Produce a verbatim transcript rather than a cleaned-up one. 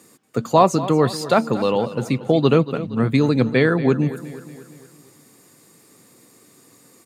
The closet door stuck a little as he pulled it open, revealing a bare wooden